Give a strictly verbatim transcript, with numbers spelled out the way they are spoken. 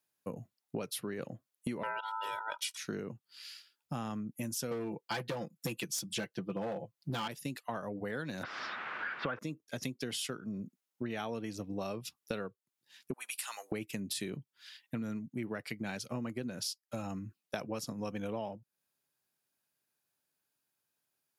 what's real. You are there. That's true. Um, and so I don't think it's subjective at all. Now, I think our awareness. So I think I think there's certain realities of love that are that we become awakened to, and then we recognize, oh my goodness, um, that wasn't loving at all.